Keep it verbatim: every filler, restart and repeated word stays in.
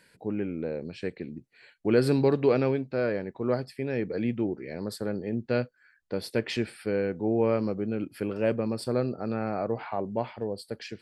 كل المشاكل دي. ولازم برضو انا وانت يعني كل واحد فينا يبقى ليه دور. يعني مثلا انت تستكشف جوه ما بين ال- في الغابة، مثلا انا اروح على البحر واستكشف